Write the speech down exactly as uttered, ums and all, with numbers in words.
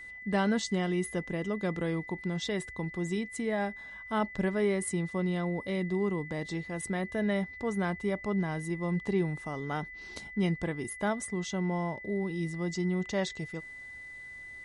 Današnja lista predloga broji ukupno šest kompozicija, a prva je simfonija u E-duru Bedžiha Smetane, poznatija pod nazivom Triumfalna. Njen prvi stav slušamo u izvođenju češke filharmonije.